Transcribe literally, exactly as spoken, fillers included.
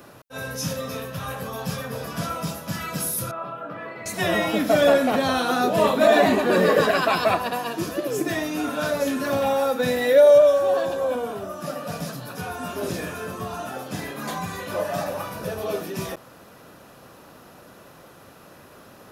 Stephen Darby, baby! Stephen Darby, oh!